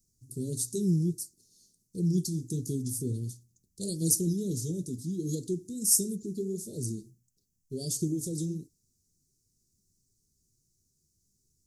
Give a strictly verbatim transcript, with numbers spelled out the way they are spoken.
Crunch, tem muito, é muito tempero diferente. Cara, mas pra minha janta aqui, eu já tô pensando o que eu vou fazer. Eu acho que eu vou fazer um...